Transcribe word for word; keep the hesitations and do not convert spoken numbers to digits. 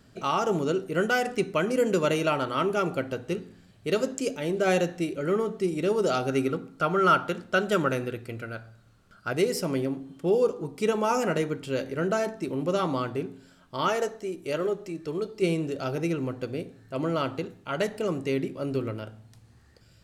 ஆறு முதல் இரண்டாயிரத்தி பன்னிரெண்டு வரையிலான நான்காம் கட்டத்தில் இருபத்தி ஐந்தாயிரத்தி எழுநூற்றி இருபது அகதிகளும் தமிழ்நாட்டில் தஞ்சமடைந்திருக்கின்றனர். அதே சமயம் போர் உக்கிரமாக நடைபெற்ற இரண்டாயிரத்தி ஒன்பதாம் ஆண்டில் ஆயிரத்தி இரநூத்தி தொண்ணூற்றி ஐந்து அகதிகள் மட்டுமே தமிழ்நாட்டில் அடைக்கலம் தேடி வந்துள்ளனர்.